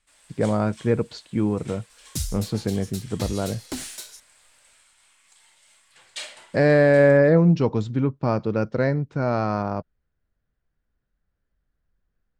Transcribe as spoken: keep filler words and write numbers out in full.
Si chiama Clear Obscure. Non so se ne hai sentito parlare. È è un gioco sviluppato da trenta